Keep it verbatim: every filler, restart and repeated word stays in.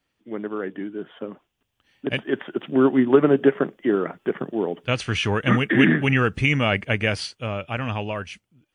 whenever I do this. So it's, and, it's, it's we're, we live in a different era, different world. That's for sure. And when, when, when you're at Pima, I, I guess, uh, I don't know how large